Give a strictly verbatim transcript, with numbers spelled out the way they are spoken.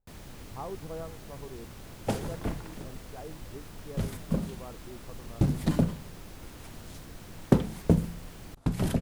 হাউঝয়াং শহরের maternity and child health কেয়ারের শুক্রবার এই ঘটনা